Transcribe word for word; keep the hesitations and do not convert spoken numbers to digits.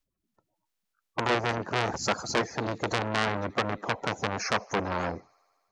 Roedd e'n gles achos aethon ni gyda'r maen i brynu popeth yn y siop fwynhau.